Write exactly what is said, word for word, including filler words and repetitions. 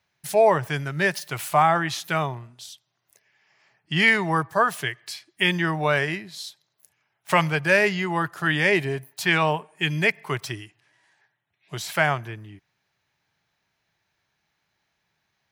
forth in the midst of fiery stones. You were perfect in your ways from the day you were created till iniquity was found in you.